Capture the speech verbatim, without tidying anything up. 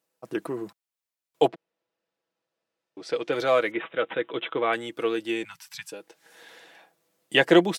Děkuju. Op- se otevřela registrace k očkování pro lidi nad třicet. Jak robustní